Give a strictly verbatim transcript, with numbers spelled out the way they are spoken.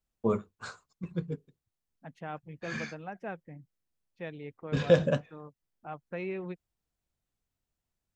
Four. अच्छा, आप विकल्प बदलना चाहते हैं? चलिए कोई बात नहीं, तो आप सही है।